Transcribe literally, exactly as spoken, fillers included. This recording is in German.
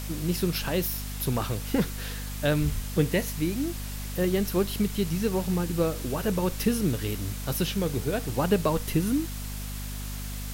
nicht so einen Scheiß zu machen. ähm, und deswegen, äh, Jens, wollte ich mit dir diese Woche mal über Whataboutism reden. Hast du schon mal gehört? Whataboutism?